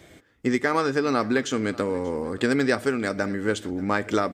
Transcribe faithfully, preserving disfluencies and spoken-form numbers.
Ειδικά άμα δεν θέλω να μπλέξω με το... και δεν με ενδιαφέρουν οι ανταμοιβές του MyClub